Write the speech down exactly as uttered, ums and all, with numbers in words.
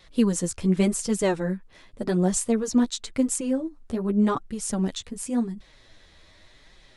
He was as convinced as ever that unless there was much to conceal, there would not be so much concealment.